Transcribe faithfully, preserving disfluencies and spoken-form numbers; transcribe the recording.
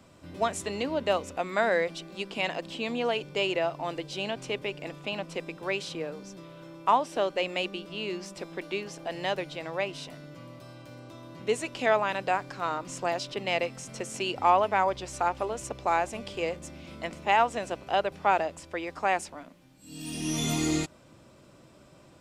Once the new adults emerge, you can accumulate data on the genotypic and phenotypic ratios. Also, they may be used to produce another generation. Visit Carolina dot com slash genetics to see all of our Drosophila supplies and kits and thousands of other products for your classroom.